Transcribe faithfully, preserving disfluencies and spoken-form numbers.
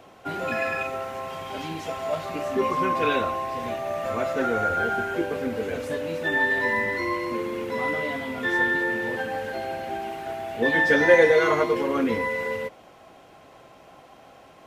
Fifty percent चलेगा, बस का जो है फिफ्टी परसेंट चलेगा। सर्विस में मुझे मानो या ना मानो सर्विस में बहुत वो भी चलने का जगह रहा तो परवाह नहीं है।